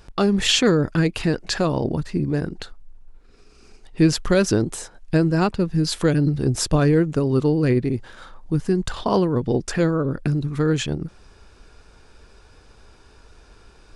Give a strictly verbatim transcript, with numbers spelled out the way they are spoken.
I'm sure I can't tell what he meant. His presence and that of his friend inspired the little lady with intolerable terror and aversion.